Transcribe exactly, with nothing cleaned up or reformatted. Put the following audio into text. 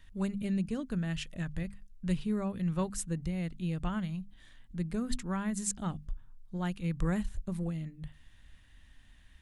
When in the Gilgamesh epic the hero invokes the dead Eabani, the ghost rises up like a breath of wind.